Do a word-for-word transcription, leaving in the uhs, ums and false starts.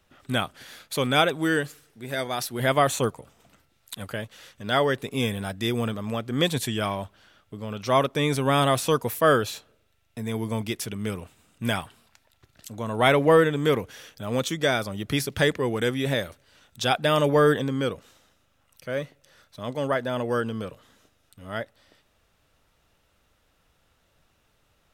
Now, so now that we're we have our we have our circle, okay, and now we're at the end, and I did want to I want to mention to y'all, we're going to draw the things around our circle first, and then we're going to get to the middle. Now, I'm going to write a word in the middle, and I want you guys on your piece of paper or whatever you have, jot down a word in the middle, okay? So I'm going to write down a word in the middle, all right?